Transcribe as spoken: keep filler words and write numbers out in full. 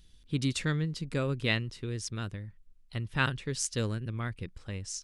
He determined to go again to his mother, and found her still in the marketplace.